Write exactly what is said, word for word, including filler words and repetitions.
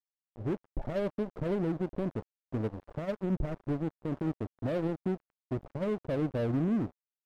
This powerful color laser printer delivers high impact visual printing for small worksheets with higher colors already used.